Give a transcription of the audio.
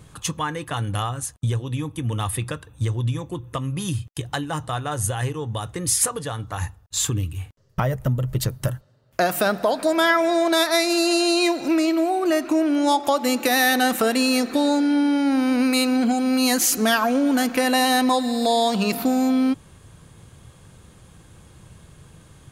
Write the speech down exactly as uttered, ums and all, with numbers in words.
छुपाने का अंदाज, यहूदियों की मुनाफिकत, यहूदियों को तंबीह कि अल्लाह ताला ज़ाहिर व बातिन सब जानता है, सुनेंगे। आयत नंबर पचहत्तर। अफ़तत्मऊन अन युमिनू लकुम वक़द कान फ़रीक़ुम मिनहुम यस्मऊन कलाम अल्लाह